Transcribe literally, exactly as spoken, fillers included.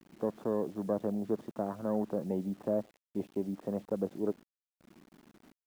to, co zubaře může přitáhnout nejvíce, ještě více než ta bezúr